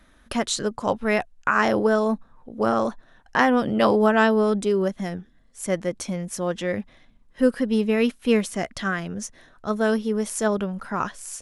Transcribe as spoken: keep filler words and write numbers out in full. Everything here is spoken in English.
catch the culprit, I will, well, I don't know what I will do with him," said the tin soldier, who could be very fierce at times, although he was seldom cross.